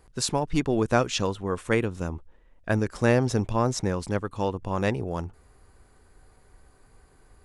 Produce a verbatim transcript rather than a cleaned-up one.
The small people without shells were afraid of them, and the clams and pond snails never called upon anyone.